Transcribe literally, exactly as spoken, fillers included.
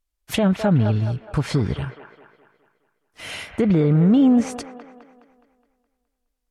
för en familj på fyra. Det blir minst